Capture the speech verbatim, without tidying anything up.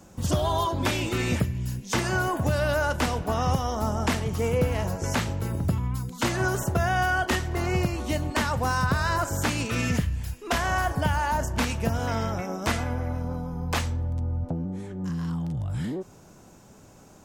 Told me you were the one, yes. You smiled at me and now I see my life's begun.